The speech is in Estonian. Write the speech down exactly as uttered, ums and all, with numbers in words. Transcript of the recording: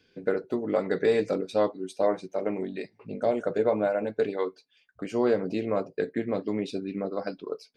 Temperatuur langeb eeltalve saabudes tavaliselt alla nulli ning algab ebamäärane periood, kui soojemad ilmad ja külmad lumised ilmad vahelduvad.